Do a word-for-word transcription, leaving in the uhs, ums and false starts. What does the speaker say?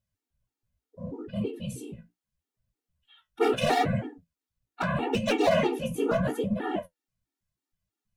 Qué difícil. ¿Por qué? Ay, ¿viste que era difícil cuando hacías nada?